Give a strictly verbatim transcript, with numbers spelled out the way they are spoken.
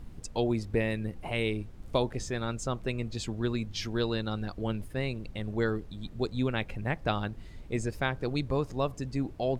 it's always been, hey, focus in on something and just really drill in on that one thing. And where y- what you and I connect on is the fact that we both love to do all